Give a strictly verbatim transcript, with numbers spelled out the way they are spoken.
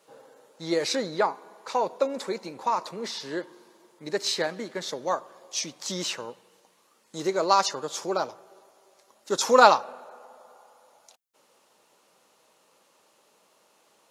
也是一样，靠蹬腿顶胯，同时你的前臂跟手腕去击球，你这个拉球就出来了，就出来了。